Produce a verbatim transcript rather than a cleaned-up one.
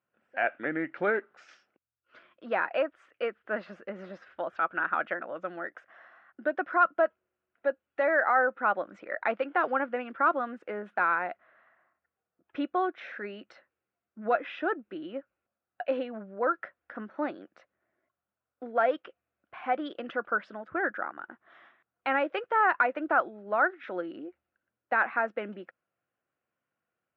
that many clicks. Yeah, it's it's that's just it's just full stop not how journalism works. But the pro but but there are problems here. I think that one of the main problems is that people treat what should be a work complaint like petty interpersonal Twitter drama. And I think that I think that largely that has been because